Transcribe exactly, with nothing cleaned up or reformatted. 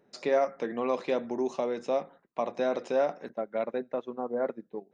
Askea, teknologia burujabetza, parte-hartzea eta gardentasuna behar ditugu.